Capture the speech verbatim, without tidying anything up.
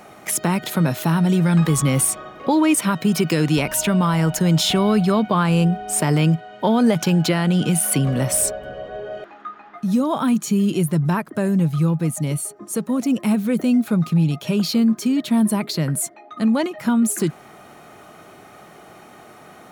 Expect from a family-run business, always happy to go the extra mile to ensure your buying, selling, or letting journey is seamless. Your I T is the backbone of your business, supporting everything from communication to transactions. And when it comes to